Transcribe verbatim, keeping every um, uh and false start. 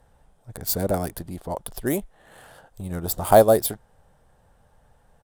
Like I said, I like to default to three. You notice the highlights are